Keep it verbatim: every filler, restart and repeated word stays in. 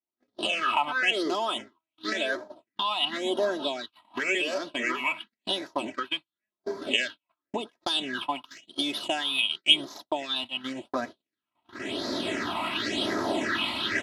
Yeah, I'm a nine. Hello. Hi, how you doing, guys? Really good. Thank you very much. Excellent. Yeah. Which band would you say inspired and influenced?